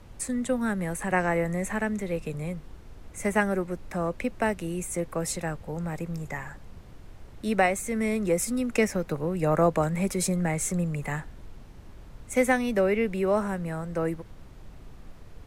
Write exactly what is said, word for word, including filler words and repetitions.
순종하며 살아가려는 사람들에게는 세상으로부터 핍박이 있을 것이라고 말입니다. 이 말씀은 예수님께서도 여러 번 해주신 말씀입니다. 세상이 너희를 미워하면 너희